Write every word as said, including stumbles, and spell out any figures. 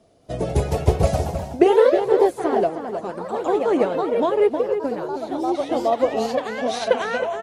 به نام سلام خانم آقایان معرفی کنم شما با این